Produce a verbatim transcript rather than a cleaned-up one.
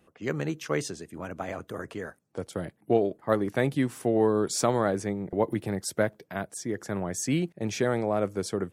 You have many choices if you want to buy outdoor gear. That's right. Well, Harley, thank you for summarizing what we can expect at C X N Y C and sharing a lot of the sort of